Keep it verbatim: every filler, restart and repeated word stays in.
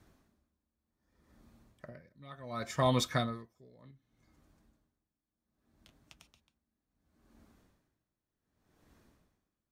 All right, I'm not gonna lie, Trauma's kind of a cool one.